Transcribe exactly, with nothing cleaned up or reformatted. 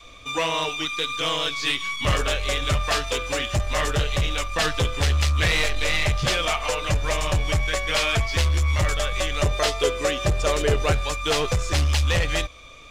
Run with the gun, G. Murder in the first degree. Murder in the first degree. Man, man, killer on the run with the gun, G. Murder in the first degree. Tell me right for the C eleven.